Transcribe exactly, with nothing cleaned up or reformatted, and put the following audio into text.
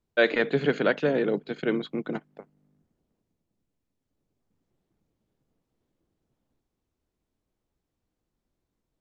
هي بتفرق في الأكلة، هي لو بتفرق مش ممكن أحطها.